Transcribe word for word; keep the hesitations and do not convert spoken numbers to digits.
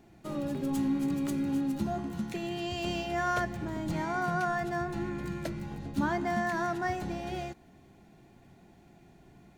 முக்தி ஆத்ம ஞானம் மன அமைதி